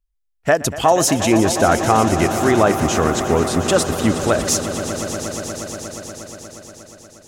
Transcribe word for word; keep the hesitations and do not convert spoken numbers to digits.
Head to Policy Genius dot com to get free life insurance quotes in just a few clicks.